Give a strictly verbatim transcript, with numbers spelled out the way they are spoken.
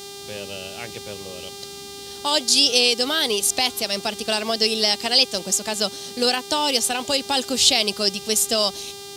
per, anche per loro. Oggi e domani Spezia, ma in particolar modo il Canaletto, in questo caso l'Oratorio, sarà un po' il palcoscenico di questo